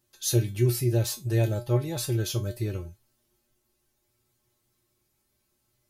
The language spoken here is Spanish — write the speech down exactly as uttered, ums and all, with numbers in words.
selyúcidas de Anatolia se le sometieron.